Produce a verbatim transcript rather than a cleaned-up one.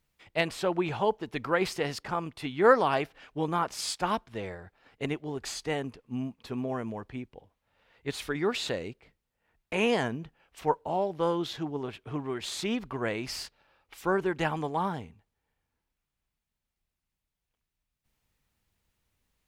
And so we hope that the grace that has come to your life will not stop there, and it will extend m- to more and more people. It's for your sake and for all those who will who will receive grace further down the line.